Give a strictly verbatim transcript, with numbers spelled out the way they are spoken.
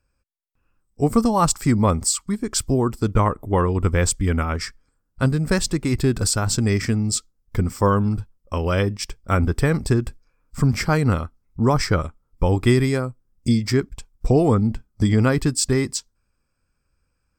Over the last few months, we've explored the dark world of espionage and investigated assassinations, confirmed, alleged, and attempted, from China, Russia, Bulgaria, Egypt, Poland, the United States,